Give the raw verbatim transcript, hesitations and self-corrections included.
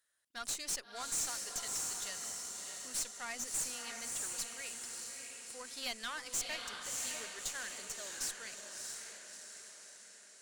Malchus at once sought the tent of the general, whose surprise at seeing Amyntar was great, for he had not expected that he would return until the spring.